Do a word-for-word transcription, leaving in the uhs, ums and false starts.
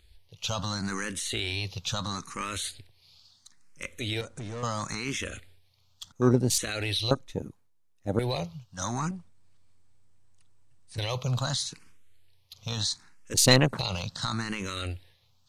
the trouble in the Red Sea, the trouble across Euro-Asia. Who do the Saudis look to? Everyone? No one? It's an open question. Here's Hussein Haqqani commenting on